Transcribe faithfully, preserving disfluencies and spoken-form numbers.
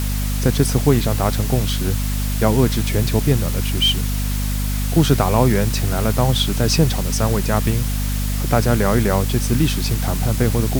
在这次会议上达成共识，要遏制全球变暖的趋势。故事打捞员请来了当时在现场的三位嘉宾，和大家聊一聊这次历史性谈判背后的故